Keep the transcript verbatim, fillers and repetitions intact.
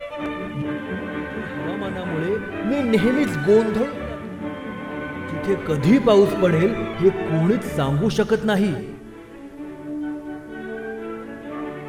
हवामानामुळे मी नेहमीच गोंधळ. तिथे कधी पाऊस पडेल हे कोणीच सांगू शकत नाही.